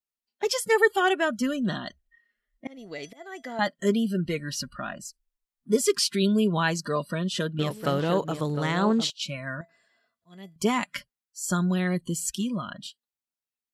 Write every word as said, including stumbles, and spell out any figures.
I just never thought about doing that. Anyway, then I got an even bigger surprise. This extremely wise girlfriend showed me a photo of a lounge chair on a deck somewhere at this ski lodge.